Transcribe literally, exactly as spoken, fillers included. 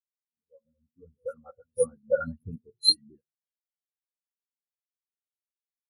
Una fermatazione veramente impossibile.